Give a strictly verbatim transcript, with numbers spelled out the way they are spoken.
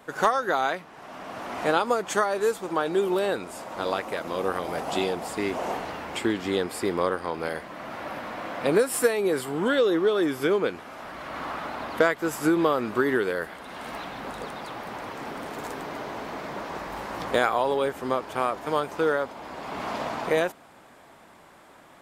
Car guy, and I'm going to try this with my new lens. I like that motorhome at G M C, true G M C motorhome there. And this thing is really, really zooming. In fact, let's zoom on Breeder there. Yeah, all the way from up top. Come on, clear up. Yeah.